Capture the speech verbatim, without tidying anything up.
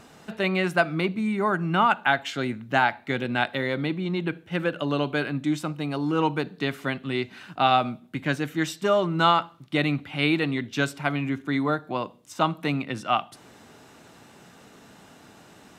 The thing is that maybe you're not actually that good in that area. Maybe you need to pivot a little bit and do something a little bit differently, um, because if you're still not getting paid and you're just having to do free work, well, something is up.